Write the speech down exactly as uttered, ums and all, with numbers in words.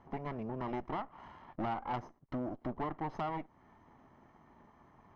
tenga ninguna letra, la, tu, tu cuerpo sabe